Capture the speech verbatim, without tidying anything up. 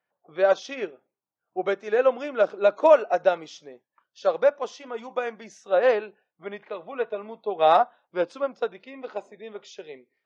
ועשיר, ובית הלל אומרים לכל אדם משנה, שהרבה פושעים היו בהם בישראל ונתקרבו לתלמוד תורה ויצאו מהם צדיקים וחסידים וכשרים.